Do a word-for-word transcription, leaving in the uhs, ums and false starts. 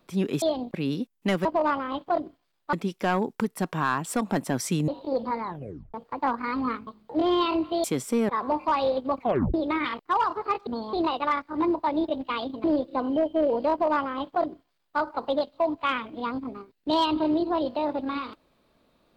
ที่อยู่เอเชียในวันที่เก้าพฤษภาคมสองพันยี่สิบสี่นี่คือพลังเขาเจ้าหางานแม่นสิเสียเสียบ่ค่อยบ่ค่อยที่มาเขาเอาเขาทักแม่ที่ไหนก็ว่าเขามันบ่ค่อยมีเป็นไกด์นี่จำบ่ฮู้เด้อเพราะว่าหลายคนเขาก็ไปเฮ็ดโครงการอีหยังหั่นน่ะแม่นเพิ่นมีทัวร์ลีดเดอร์เพิ่นมา